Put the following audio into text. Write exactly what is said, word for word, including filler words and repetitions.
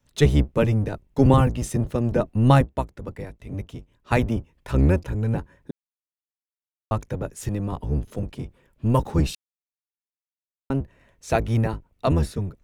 ꯆꯍꯤ ꯄꯔꯤꯡꯗ ꯀꯨꯃꯥꯔꯒꯤ ꯁꯤꯟꯐꯝꯗ ꯃꯥꯏ ꯄꯥꯛꯇꯕ ꯀꯌꯥ ꯊꯦꯡꯅꯈꯤ ꯍꯥꯏꯗꯤ ꯊꯪꯅ ꯊꯪꯅꯅ ꯄꯥꯛꯇꯕ ꯁꯤꯅꯦꯃꯥ ꯑꯍꯨꯝ ꯐꯣꯡꯈꯤ, ꯃꯈꯣꯏꯁꯤꯡ ꯁꯥꯒꯤꯅꯥ ꯑꯃꯁꯨꯡ